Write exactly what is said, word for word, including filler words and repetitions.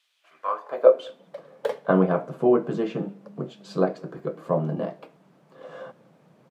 both pickups, and we have the forward position, which selects the pickup from the neck.